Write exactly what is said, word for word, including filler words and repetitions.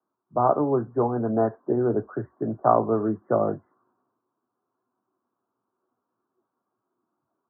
Battle was joined the next day with a Christian cavalry charge.